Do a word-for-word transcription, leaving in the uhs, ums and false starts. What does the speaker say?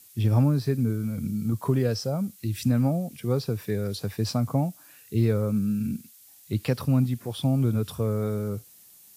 J'ai vraiment essayé de me, me coller à ça. Et finalement, tu vois, ça fait, ça fait cinq ans. Et, euh, et quatre-vingt-dix pour cent de notre, euh,